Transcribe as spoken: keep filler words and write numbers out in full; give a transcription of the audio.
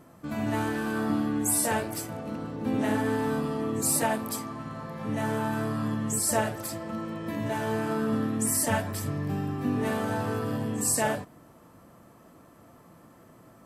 Nam Sat, Nam Sat, Nam Sat, Nam Sat, Nam Sat.